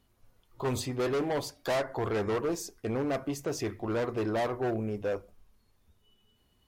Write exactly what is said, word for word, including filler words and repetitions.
Consideremos "k" corredores en una pista circular de largo unidad.